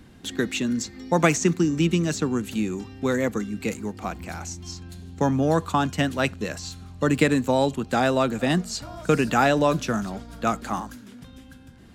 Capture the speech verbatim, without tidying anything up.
subscriptions, or by simply leaving us a review wherever you get your podcasts. For more content like this, or to get involved with Dialogue events, go to dialogue journal dot com.